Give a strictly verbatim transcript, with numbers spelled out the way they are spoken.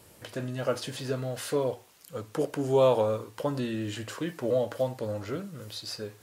vitamine minérale suffisamment fort pour pouvoir prendre des jus de fruits, pourront en prendre pendant le jeu, même si c'est